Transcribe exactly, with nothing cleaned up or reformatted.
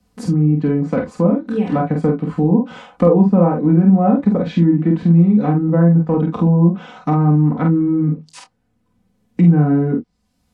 to me doing sex work, yeah. like I said before, but also like within work is actually really good for me. I'm very methodical. Um, I'm, you know,